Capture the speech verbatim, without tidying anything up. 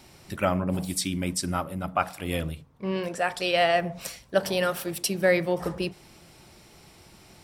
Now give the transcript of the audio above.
the ground running with your teammates in that in that back three early. Mm, exactly. Um, lucky enough, we've two very vocal people.